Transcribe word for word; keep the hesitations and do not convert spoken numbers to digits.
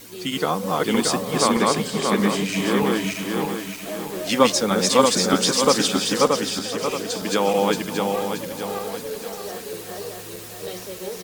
Týrám jenom se dívám na dívat se na ně, dívat se na představit, co by dělalo, co by dělalo, co by dělalo.